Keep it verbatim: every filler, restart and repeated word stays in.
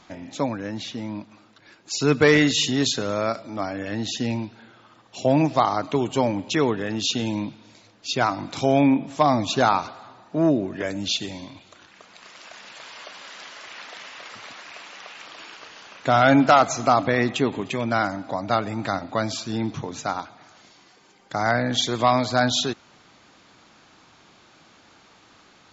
众人心，慈悲喜舍暖人心，弘法度众救人心，想通放下悟人心。感恩大慈大悲救苦救难广大灵感观世音菩萨，感恩十方三世